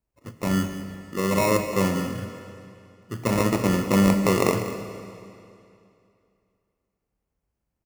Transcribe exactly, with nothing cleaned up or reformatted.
están logradas con, justamente con el tono